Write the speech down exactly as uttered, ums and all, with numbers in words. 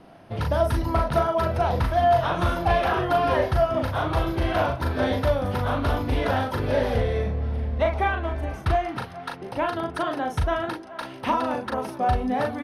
Doesn't matter what I face. I'm a miracle. I'm a miracle. I'm a miracle. They cannot explain. They cannot understand how I prosper in every